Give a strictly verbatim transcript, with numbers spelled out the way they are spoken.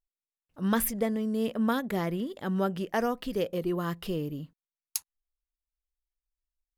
Macindano-inĩ ma ngari, Mwangi arokire erĩ wa kerĩ.